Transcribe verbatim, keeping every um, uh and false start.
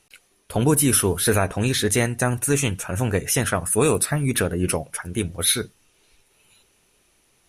同步技术是在同一时间将资讯传送给线上所有参与者的一种传递模式。